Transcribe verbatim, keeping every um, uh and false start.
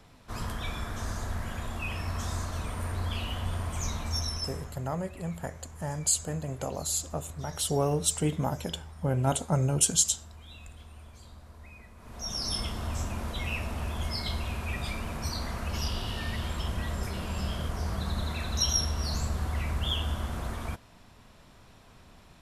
The economic impact and spending dollars of Maxwell Street Market were not unnoticed.